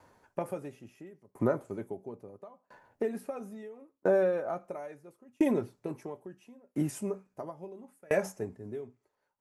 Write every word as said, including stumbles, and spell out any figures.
para fazer xixi, né, para fazer cocô, tal, tal, eles faziam é, atrás das cortinas. Então tinha uma cortina, e isso tava rolando festa, entendeu?